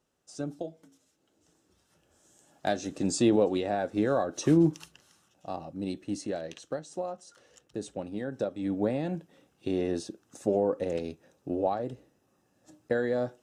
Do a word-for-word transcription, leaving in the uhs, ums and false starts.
simple. As you can see, what we have here are two uh, mini P C I Express slots. This one here, W WAN, is for a wide area